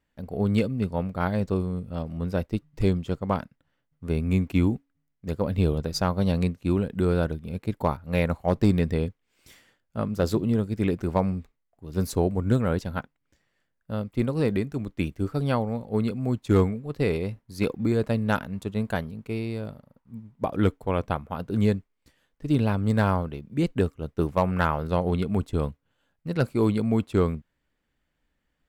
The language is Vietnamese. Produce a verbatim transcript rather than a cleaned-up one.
Ảnh của ô nhiễm thì có một cái tôi uh, muốn giải thích thêm cho các bạn về nghiên cứu, để các bạn hiểu là tại sao các nhà nghiên cứu lại đưa ra được những cái kết quả nghe nó khó tin đến thế. Um, giả dụ như là cái tỷ lệ tử vong của dân số một nước nào đấy chẳng hạn, uh, thì nó có thể đến từ một tỷ thứ khác nhau, đúng không? Ô nhiễm môi trường cũng có thể, rượu bia, tai nạn, cho đến cả những cái uh, bạo lực hoặc là thảm họa tự nhiên. Thế thì làm như nào để biết được là tử vong nào do ô nhiễm môi trường, nhất là khi ô nhiễm môi trường